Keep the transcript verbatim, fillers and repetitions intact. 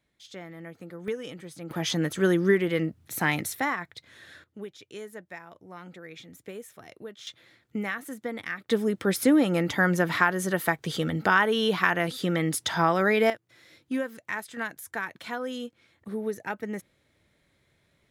And I think a really interesting question that's really rooted in science fact, which is about long-duration spaceflight, which NASA's been actively pursuing in terms of how does it affect the human body, how do humans tolerate it. You have astronaut Scott Kelly, who was up in the